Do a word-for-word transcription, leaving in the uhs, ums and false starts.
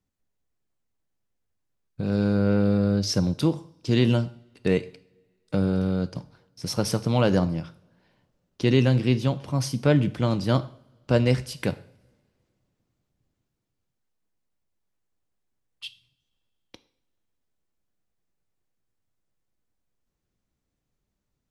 Euh, c'est à mon tour. Quel est l'in... eh, euh, attends, ça sera certainement la dernière. Quel est l'ingrédient principal du plat indien Paneer Tikka?